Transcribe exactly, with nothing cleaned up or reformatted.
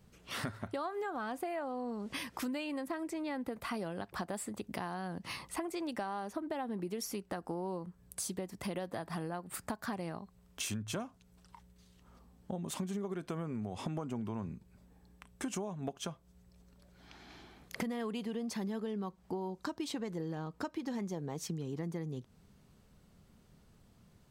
염려 마세요. 군에 있는 상진이한테 다 연락 받았으니까 상진이가 선배라면 믿을 수 있다고 집에도 데려다 달라고 부탁하래요. 진짜? 어, 뭐 상진이가 그랬다면 뭐 한 번 정도는 그 좋아, 먹자. 그날 우리 둘은 저녁을 먹고 커피숍에 들러 커피도 한 잔 마시며 이런저런 얘기.